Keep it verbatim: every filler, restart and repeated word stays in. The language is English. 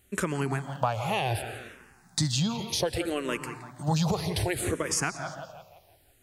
income only went by half, did you start taking on, like, were you working twenty-four by seven?